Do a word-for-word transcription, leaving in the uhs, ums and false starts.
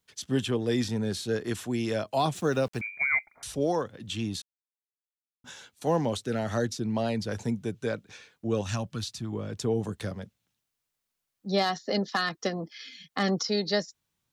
spiritual laziness, uh, if we uh, offer it up for Jesus, foremost in our hearts and minds, I think that that will help us to uh, to overcome it. Yes, in fact, and and to just